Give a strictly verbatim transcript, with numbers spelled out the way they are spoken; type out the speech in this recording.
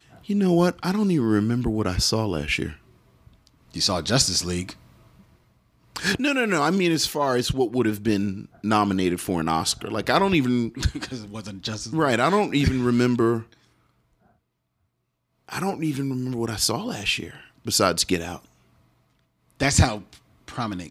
You know what? I don't even remember what I saw last year. You saw Justice League. No, no, no. I mean, as far as what would have been nominated for an Oscar. Like, I don't even... Because it wasn't Justice League. Right. I don't even remember... I don't even remember what I saw last year, besides Get Out. That's how prominent